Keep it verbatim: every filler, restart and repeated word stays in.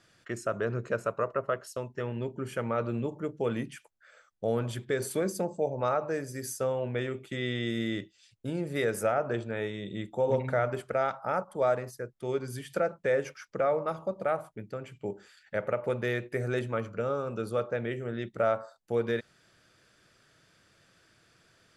Fiquei sabendo que essa própria facção tem um núcleo chamado núcleo político, onde pessoas são formadas e são meio que enviesadas, né, e, e Sim. colocadas para atuar em setores estratégicos para o narcotráfico. Então, tipo, é para poder ter leis mais brandas ou até mesmo ali para poder